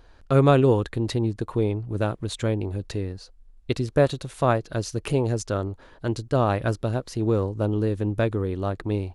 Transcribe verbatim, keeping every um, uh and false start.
"O my lord," continued the queen, without restraining her tears, "it is better to fight as the king has done, and to die, as perhaps he will, than live in beggary like me.